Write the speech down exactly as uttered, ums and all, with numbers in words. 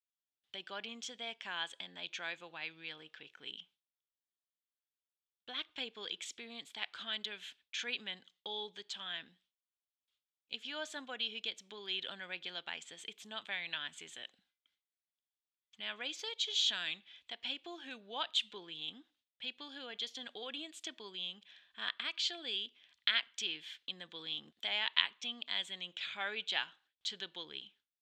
They got into their cars and they drove away really quickly. Black people experience that kind of treatment all the time. If you're somebody who gets bullied on a regular basis, it's not very nice, is it? Now, research has shown that people who watch bullying, people who are just an audience to bullying, are actually active in the bullying. They are acting as an encourager to the bully.